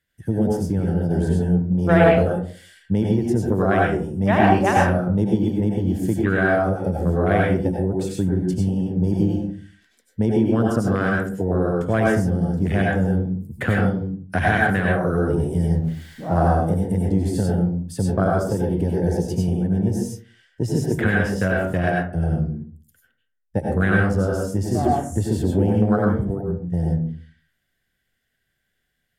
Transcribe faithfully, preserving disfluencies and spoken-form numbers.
who wants to be on another Zoom meeting? Right. But maybe it's a variety. Maybe yeah, it's, yeah. Uh, maybe maybe you figure out a variety that works for your team. Maybe maybe once a month or twice a month you have them come a half an hour early and uh, and, and do some some Bible study together as a team. I mean, this this is the kind of stuff that um, that grounds us. This is this is way more important than